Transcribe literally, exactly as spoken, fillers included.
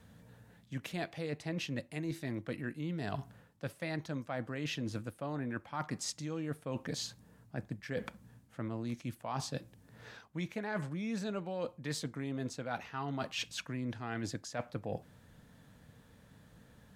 You can't pay attention to anything but your email. The phantom vibrations of the phone in your pocket steal your focus like the drip from a leaky faucet. We can have reasonable disagreements about how much screen time is acceptable.